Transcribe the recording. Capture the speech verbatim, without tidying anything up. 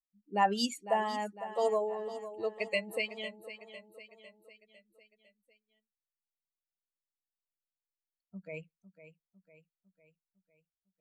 la vista, la vista todo, todo lo que te enseñan. Ok, ok, ok, ok, ok.